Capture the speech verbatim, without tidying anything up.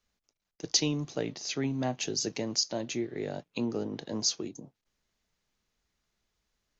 The team played three matches against Nigeria, England and Sweden.